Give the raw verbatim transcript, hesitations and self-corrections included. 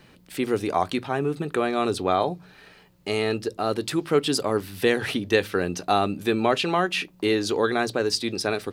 fever of the Occupy movement going on as well. And uh, the two approaches are very different. Um, the March and March is organized by the Student Senate for